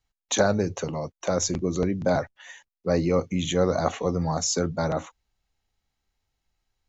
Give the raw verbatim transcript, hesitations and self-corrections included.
جلب اطلاعات، تاثیرگذاری بر و یا ایجاد افراد موثر بر افکار